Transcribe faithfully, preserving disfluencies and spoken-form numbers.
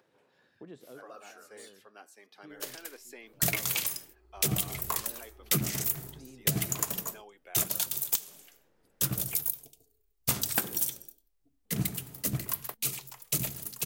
We're just from, that same, from that same time. It's kind of the same color, uh, type of color. Just see that snowy background.